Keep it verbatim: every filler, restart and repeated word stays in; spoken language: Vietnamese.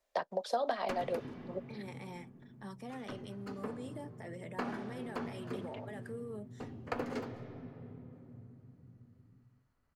Tập một số bài là được. À, à, ờ, cái đó là em em mới biết á, tại vì hồi đó mấy đợt này đi bộ là cứ